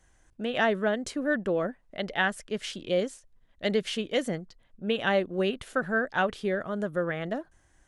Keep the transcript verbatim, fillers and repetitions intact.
May I run to her door and ask if she is? And if she isn't, may I wait for her out here on the veranda?